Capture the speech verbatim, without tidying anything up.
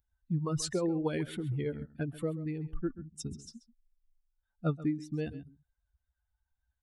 You must go away from here and from the impertinences of these men.